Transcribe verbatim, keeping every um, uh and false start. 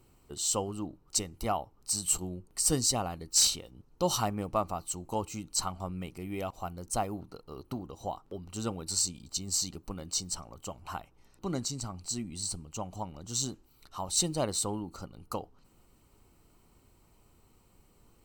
收入减掉支出，剩下来的钱都还没有办法足够去偿还每个月要还的债务的额度的话，我们就认为这是已经是一个不能清偿的状态。不能清偿之余是什么状况呢？就是好，现在的收入可能够，